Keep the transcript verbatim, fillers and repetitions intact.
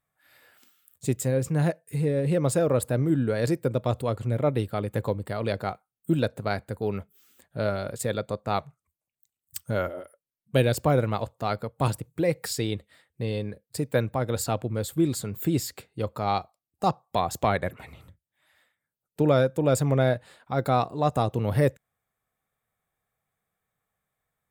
Sitten siinä hieman seuraa sitä myllyä, ja sitten tapahtuu aika sellainen radikaali teko, mikä oli aika yllättävää, että kun ö, siellä tota, ö, meidän Spider-Man ottaa aika pahasti pleksiin, niin sitten paikalle saapuu myös Wilson Fisk, joka tappaa Spider-Manin. Tulee, tulee semmoinen aika latautunut hetki.